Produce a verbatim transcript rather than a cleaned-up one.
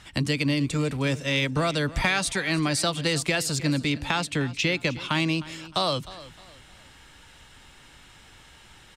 and digging into it with a brother pastor and myself. Today's guest is going to be Pastor Jacob Heine of